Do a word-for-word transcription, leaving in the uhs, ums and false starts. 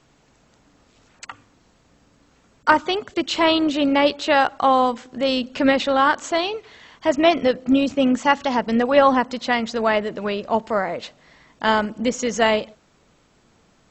I think the changing nature of the commercial art scene has meant that new things have to happen, that we all have to change the way that we operate. Um, this is a